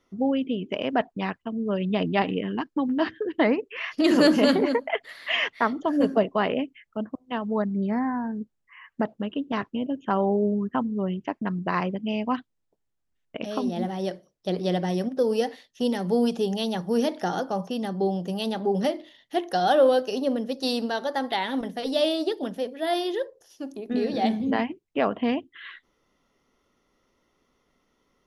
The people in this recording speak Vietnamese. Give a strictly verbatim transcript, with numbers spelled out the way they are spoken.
vui thì sẽ bật nhạc xong rồi nhảy nhảy lắc mông đó đấy, kiểu thế. Tắm xong rồi quẩy quẩy ấy, còn hôm nào buồn thì á, bật mấy cái nhạc nghe nó sầu xong rồi chắc nằm dài ra nghe quá, sẽ Ê, vậy không. là bà giống vậy, là- vậy là bà giống tôi á, khi nào vui thì nghe nhạc vui hết cỡ, còn khi nào buồn thì nghe nhạc buồn hết hết cỡ luôn á. Kiểu như mình phải chìm vào cái tâm trạng đó, mình phải dây dứt, mình phải rây rứt kiểu Ừ, kiểu ừ, vậy. đấy kiểu thế.